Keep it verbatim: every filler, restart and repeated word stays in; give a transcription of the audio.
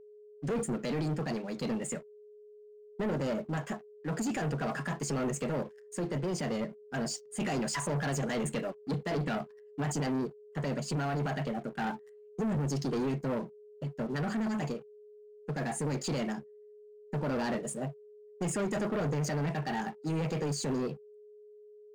ドイツのベルリンとかにも行けるんですよ。なので、まあ、た、ろくじかんとかはかかってしまうんですけど、そういった電車で、あの、世界の車窓からじゃないですけど、ゆったりと街並み、例えばひまわり畑だとか、今の時期で言うと、えっと、菜の花畑とかがすごい綺麗なところがあるんですね。で、そういったところを電車の中から夕焼けと一緒に